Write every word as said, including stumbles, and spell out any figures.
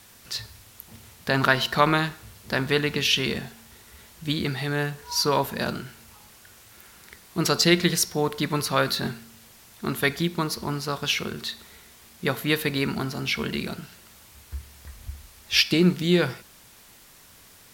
Dein Reich komme, dein Wille geschehe, wie im Himmel, so auf Erden. Unser tägliches Brot gib uns heute und vergib uns unsere Schuld, wie auch wir vergeben unseren Schuldigern. Stehen wir